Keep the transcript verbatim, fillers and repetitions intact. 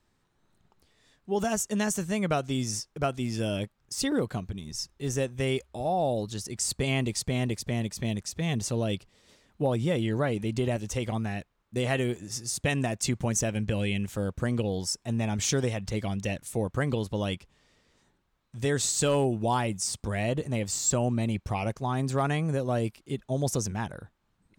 Well, that's and that's the thing about these about these uh, cereal companies is that they all just expand, expand, expand, expand, expand. So like, well, yeah, you're right. They did have to take on that. They had to spend that two point seven billion dollars for Pringles, and then I'm sure they had to take on debt for Pringles. But like, they're so widespread and they have so many product lines running that like it almost doesn't matter.